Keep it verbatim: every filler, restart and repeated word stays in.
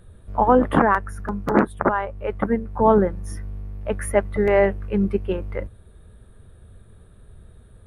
All tracks composed by Edwyn Collins, except where indicated.